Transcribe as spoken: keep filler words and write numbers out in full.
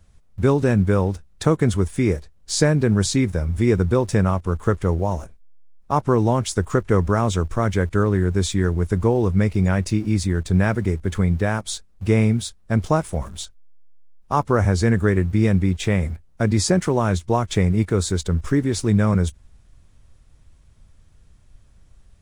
Build and build, tokens with fiat, send and receive them via the built-in Opera crypto wallet. Opera launched the crypto browser project earlier this year with the goal of making I T easier to navigate between dApps, games, and platforms. Opera has integrated B N B Chain, a decentralized blockchain ecosystem previously known as